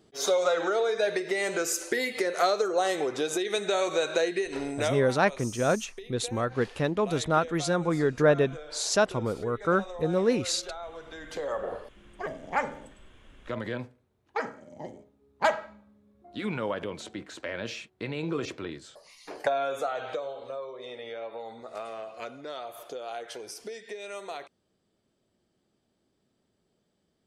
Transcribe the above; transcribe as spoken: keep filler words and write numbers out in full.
So they really, they began to speak in other languages, even though that they didn't know. As near as I can judge, Miss Margaret Kendall does not resemble your dreaded settlement worker in the least. I would do terrible. Come again? You know I don't speak Spanish. In English, please. Because I don't know any of them uh, enough to actually speak in them. I